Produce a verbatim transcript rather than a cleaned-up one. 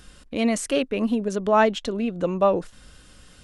In escaping, he was obliged to leave them both.